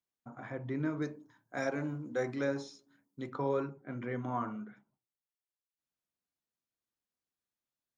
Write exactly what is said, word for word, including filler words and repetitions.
I had dinner with Aaron, Douglas, Nicole, and Raymond.